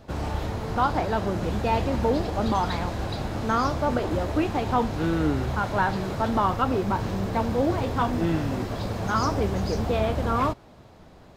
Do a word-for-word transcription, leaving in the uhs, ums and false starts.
Có thể là vừa kiểm tra cái vú của con bò nào nó có bị khuyết hay không, ừ. hoặc là con bò có bị bệnh trong vú hay không, ừ. đó thì mình kiểm tra cái đó.